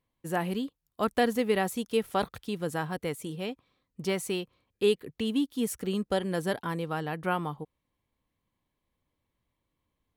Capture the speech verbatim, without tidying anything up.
ظاہری اور طرز وراثی کے فرق کی وضاحت ایسی ہے جیسے ایک ٹی وی کی اسکرین پر نظر آنے والا ڈراما ہو۔